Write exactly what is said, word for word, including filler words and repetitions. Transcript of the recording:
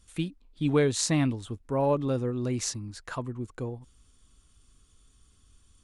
Feet, he wears sandals with broad leather lacings covered with gold.